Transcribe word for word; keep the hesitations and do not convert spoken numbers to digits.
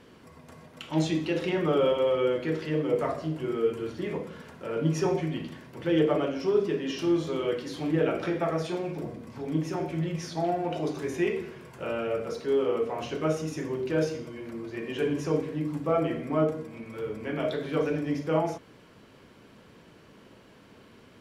Ensuite, quatrième, euh, quatrième partie de, de ce livre, euh, mixer en public. Donc là, il y a pas mal de choses. Il y a des choses euh, qui sont liées à la préparation pour, pour mixer en public sans trop stresser. Euh, parce que, enfin, je ne sais pas si c'est votre cas, si vous, vous avez déjà mixé en public ou pas, mais moi, même après plusieurs années d'expérience,